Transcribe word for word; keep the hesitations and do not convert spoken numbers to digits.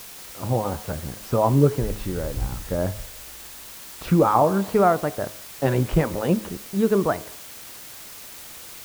Hold on a second. So I'm looking at you right now, okay? Two hours? Two hours like this. And you can't blink? You can blink.